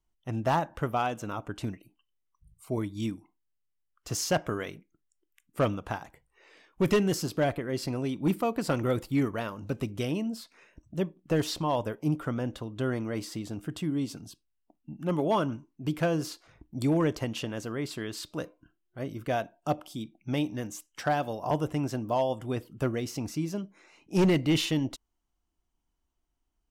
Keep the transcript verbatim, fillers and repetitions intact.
And that provides an opportunity for you to separate from the pack. Within This Is Bracket Racing Elite, we focus on growth year-round, but the gains, they're, they're small, they're incremental during race season for two reasons. Number one, because your attention as a racer is split, right? You've got upkeep, maintenance, travel, all the things involved with the racing season, in addition to